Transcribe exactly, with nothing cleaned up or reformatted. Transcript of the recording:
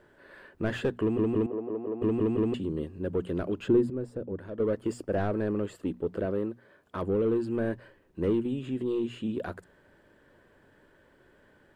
Naše tlumčími, neboť naučili jsme se odhadovati správné množství potravin a volili jsme nejvýživnější a